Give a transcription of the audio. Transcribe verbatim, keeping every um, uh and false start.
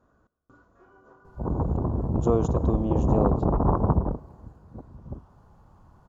джой что ты умеешь делать